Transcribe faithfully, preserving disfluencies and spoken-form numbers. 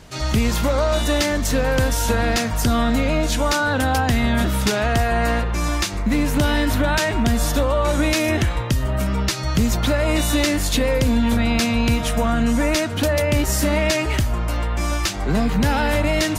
These roads intersect, on each one I reflect. These lines write my story. These places change me, each one replacing, like night in